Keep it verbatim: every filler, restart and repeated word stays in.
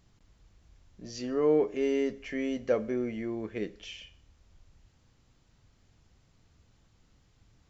zero A three W U H